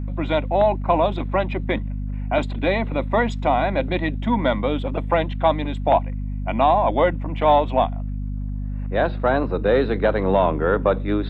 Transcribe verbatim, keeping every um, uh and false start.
represent all colors of French opinion, has today for the first time admitted two members of the French Communist Party. And now, a word from Charles Lyon. Yes, friends, the days are getting longer, but you